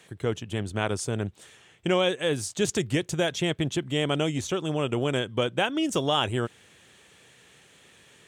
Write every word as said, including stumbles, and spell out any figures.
your coach at James Madison. And, you know, as just to get to that championship game, I know you certainly wanted to win it, but that means a lot here.